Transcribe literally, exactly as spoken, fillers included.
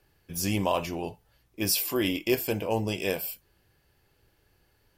Z-module is free if and only if